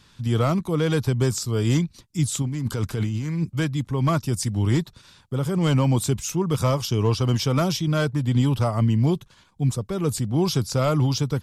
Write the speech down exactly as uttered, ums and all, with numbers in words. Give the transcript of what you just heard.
איראן כוללת היבט צבאי, עיצומים כלכליים ודיפלומטיה ציבורית, ולכן הוא אינו מוצא פסול בכך שראש הממשלה שינה את מדיניות העמימות, ומצפר לציבור שצה"ל הוא שתקף